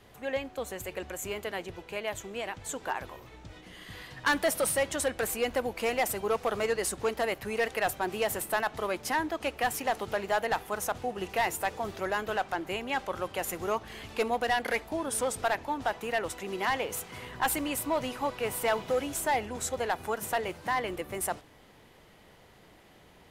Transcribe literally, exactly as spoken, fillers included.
violentos desde que el presidente Nayib Bukele asumiera su cargo. Ante estos hechos, el presidente Bukele aseguró por medio de su cuenta de Twitter que las pandillas están aprovechando que casi la totalidad de la fuerza pública está controlando la pandemia, por lo que aseguró que moverán recursos para combatir a los criminales. Asimismo, dijo que se autoriza el uso de la fuerza letal en defensa